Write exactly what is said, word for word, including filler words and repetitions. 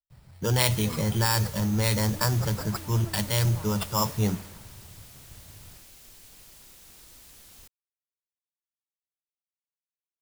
Lunatic at large and made an unsuccessful attempt to stop him.